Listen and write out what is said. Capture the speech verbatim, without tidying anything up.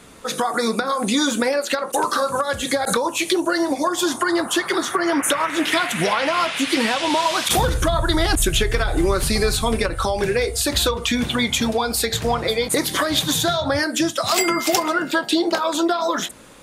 This property with mountain views, man. It's got a four-car garage. You got goats. You can bring them horses, bring them chickens, bring them dogs and cats. Why not? You can have them all. It's horse property, man. So check it out. You want to see this home? You got to call me today at six oh two, three two one, six one eight eight. It's priced to sell, man. Just under four hundred fifteen thousand dollars.